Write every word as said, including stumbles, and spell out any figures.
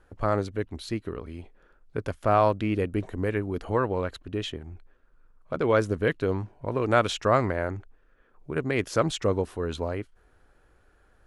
upon his victim secretly, that the foul deed had been committed with horrible expedition. Otherwise the victim, although not a strong man, would have made some struggle for his life.